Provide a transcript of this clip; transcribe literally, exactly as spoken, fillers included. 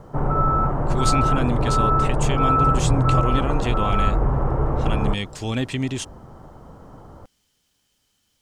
그것은 하나님께서 태초에 만들어주신 결혼이라는 제도 안에 하나님의 구원의 비밀이